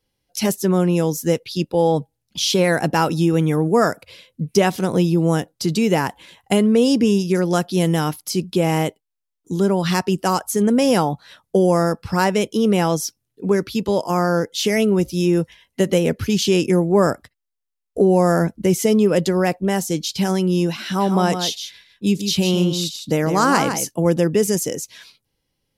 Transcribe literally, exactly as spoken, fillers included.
testimonials that people share about you and your work. Definitely you want to do that. And maybe you're lucky enough to get little happy thoughts in the mail or private emails where people are sharing with you that they appreciate your work, or they send you a direct message telling you how, how much, much you've, you've changed, changed their, their lives, lives or their businesses.